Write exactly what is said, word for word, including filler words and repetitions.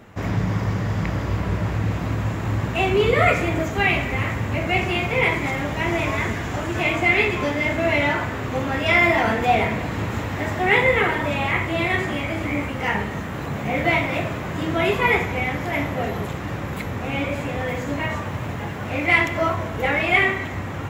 En mil novecientos cuarenta, el presidente Lázaro Cárdenas oficializó el veinticuatro de febrero como Día de la Bandera. Los colores de la bandera tienen los siguientes significados. El verde simboliza la esperanza del pueblo en el destino de su raza. El blanco, la unidad.